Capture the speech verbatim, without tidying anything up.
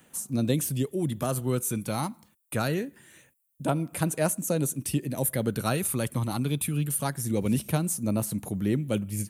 Und dann denkst du dir, oh, die Buzzwords sind da, geil. Dann kann es erstens sein, dass in, in Aufgabe drei vielleicht noch eine andere Theorie gefragt ist, die du aber nicht kannst. Und dann hast du ein Problem, weil du diese